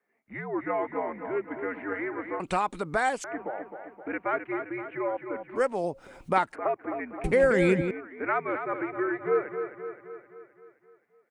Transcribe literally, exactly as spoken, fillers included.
You were doggone good because your hand was on top of the basketball. But if I can't beat you off the dribble by cupping and carrying, then I must not be very good.